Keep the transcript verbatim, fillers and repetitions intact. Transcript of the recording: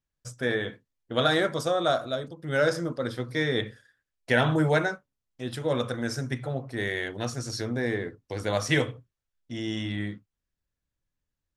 Este, igual a mí me pasaba, la, la vi por primera vez y me pareció que, que era muy buena. Y de hecho, cuando la terminé sentí como que una sensación de, pues, de vacío. Y